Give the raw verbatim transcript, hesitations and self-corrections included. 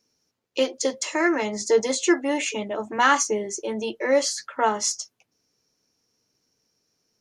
It determines the distribution of masses in the Earth's crust.